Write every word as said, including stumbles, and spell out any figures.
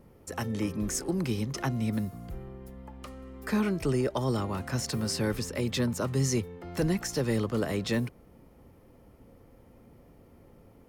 Anliegens umgehend annehmen. Currently, all our customer service agents are busy. The next available agent